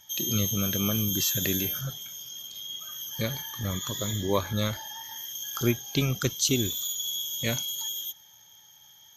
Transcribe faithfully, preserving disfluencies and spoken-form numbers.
Ini teman-teman bisa dilihat ya, penampakan buahnya keriting kecil ya.